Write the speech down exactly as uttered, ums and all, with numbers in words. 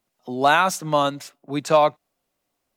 last month we talked